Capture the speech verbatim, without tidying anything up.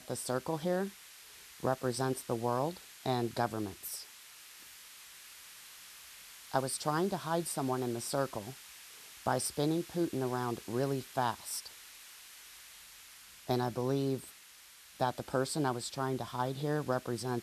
The circle here represents the world and governments. I was trying to hide someone in the circle by spinning Putin around really fast. And I believe that the person I was trying to hide here represents